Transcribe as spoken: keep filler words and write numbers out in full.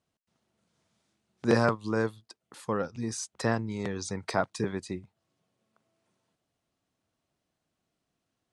They have lived for at least ten years in captivity.